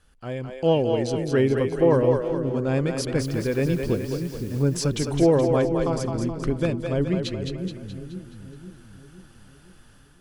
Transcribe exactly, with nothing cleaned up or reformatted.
I am always afraid of a quarrel when I am expected at any place, and when such a quarrel might possibly prevent my reaching it.